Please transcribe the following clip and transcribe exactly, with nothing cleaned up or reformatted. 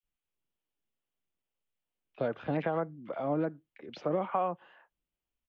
طيب خليني اكلمك اقول لك بصراحه،